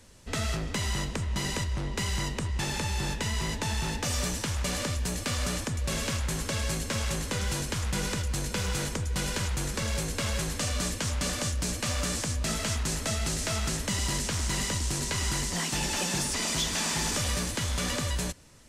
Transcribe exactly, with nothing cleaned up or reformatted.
Like an innocent child.